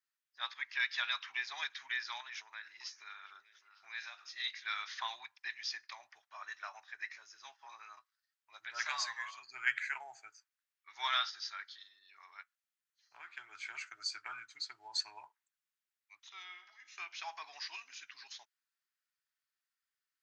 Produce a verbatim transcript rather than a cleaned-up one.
C'est un truc euh, qui revient tous les ans et tous les ans, les journalistes euh, font des articles euh, fin août, début septembre pour parler de la rentrée des classes des enfants. Nanana. On appelle D'accord, ça. c'est quelque chose de récurrent en fait. Voilà, c'est ça qui. Ouais, ouais. Ah, ok, bah tu vois, je connaissais pas du tout, c'est bon à savoir. Euh, oui, ça ne sert à pas grand chose, mais c'est toujours sympa.